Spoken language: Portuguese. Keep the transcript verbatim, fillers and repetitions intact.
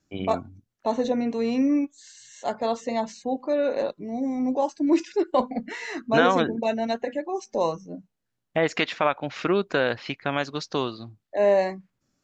E Pa- Pasta de amendoim, aquela sem açúcar, eu não, não gosto muito não. Mas assim, não, com banana até que é gostosa. é isso que eu ia te falar, com fruta fica mais gostoso. É.